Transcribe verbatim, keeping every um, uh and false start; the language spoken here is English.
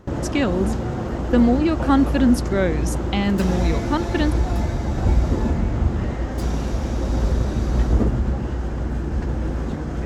skills, the more your confidence grows, and the more your confidence